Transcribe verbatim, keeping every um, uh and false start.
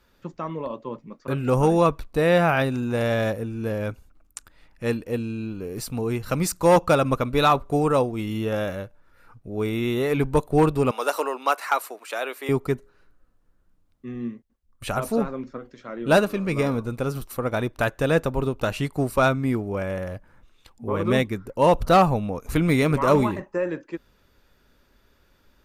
شفت عنه لقطات ما اتفرجتش اللي هو عليه. بتاع ال ال ال ال اسمه ايه خميس كاكا لما كان بيلعب كوره وي ويقلب باكورد ولما دخلوا المتحف ومش عارف ايه وكده امم مش لا بصراحه عارفه. ده ما اتفرجتش عليه لا ده فيلم ولا جامد، لا انت لازم تتفرج عليه. بتاع التلاتة برضو، بتاع شيكو وفهمي و... برضه وماجد، اه بتاعهم فيلم جامد ومعاهم قوي. واحد تالت كده